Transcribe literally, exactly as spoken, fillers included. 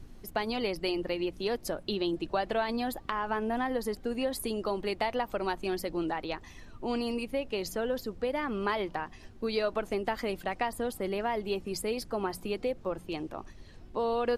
Españoles de entre dieciocho y veinticuatro años abandonan los estudios sin completar la formación secundaria, un índice que solo supera Malta, cuyo porcentaje de fracasos se eleva al dieciséis coma siete por ciento. Por